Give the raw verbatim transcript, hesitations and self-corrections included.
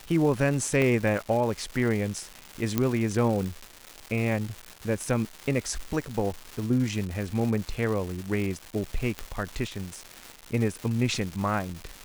He will then say that all experience is really his own, and that some inexplicable illusion has momentarily raised opaque partitions in his omniscient mind.